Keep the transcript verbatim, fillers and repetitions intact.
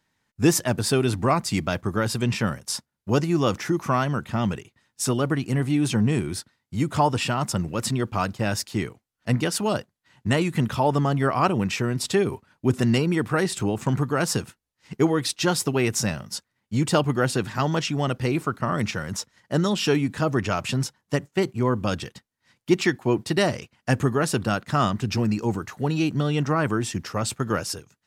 This episode is brought to you by Progressive Insurance. Whether you love true crime or comedy, celebrity interviews or news, you call the shots on what's in your podcast queue. And guess what? Now you can call them on your auto insurance too with the Name Your Price tool from Progressive. It works just the way it sounds. You tell Progressive how much you want to pay for car insurance, and they'll show you coverage options that fit your budget. Get your quote today at Progressive dot com to join the over twenty-eight million drivers who trust Progressive.